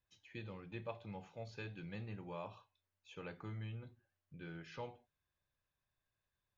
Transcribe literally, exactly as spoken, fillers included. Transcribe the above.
Située dans le département français de Maine-et-Loire, sur la commune de Champnovaz.